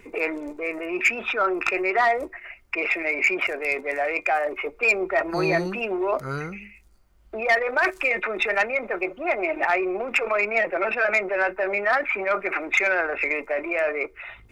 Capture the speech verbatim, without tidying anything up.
El, el edificio en general, que es un edificio de, de la década del setenta, es muy uh-huh. antiguo, uh-huh. y además que el funcionamiento que tienen, hay mucho movimiento, no solamente en la terminal, sino que funciona la Secretaría de,